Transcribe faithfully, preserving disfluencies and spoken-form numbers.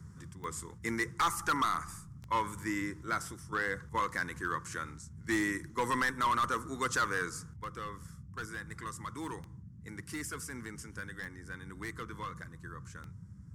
the torso. In the aftermath of the La Soufrière volcanic eruptions, the government now not of Hugo Chavez, but of President Nicolas Maduro, in the case of Saint Vincent and the Grenadines and in the wake of the volcanic eruption,